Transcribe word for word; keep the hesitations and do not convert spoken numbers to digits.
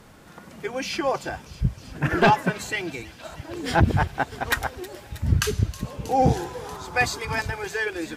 It was shorter, apart from singing. Ooh, especially when there was Zulus